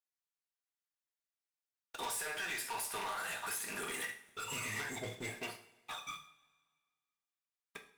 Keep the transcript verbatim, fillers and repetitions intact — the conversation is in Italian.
Ho sempre risposto male a questo indovine.